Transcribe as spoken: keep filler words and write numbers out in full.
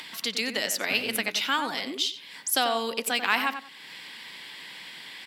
have to do this, right? It's like a challenge. So it's like I have